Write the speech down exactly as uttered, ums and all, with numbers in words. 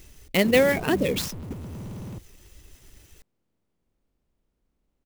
And there are others.